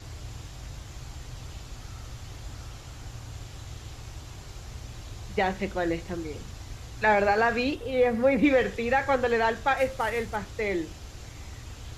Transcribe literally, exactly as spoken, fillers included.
Ya sé cuál es también. La verdad la vi y es muy divertida cuando le da el, pa- el pa- el pastel.